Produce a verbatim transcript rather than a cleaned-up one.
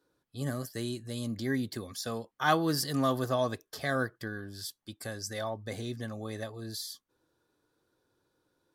you know, they, they endear you to them. So I was in love with all the characters because they all behaved in a way that was